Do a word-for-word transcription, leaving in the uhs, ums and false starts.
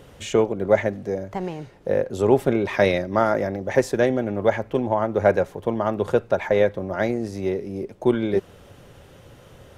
الشغل الواحد تمام ظروف الحياه مع يعني بحس دايما انه الواحد طول ما هو عنده هدف وطول ما عنده خطه لحياته انه عايز ي... ي... كل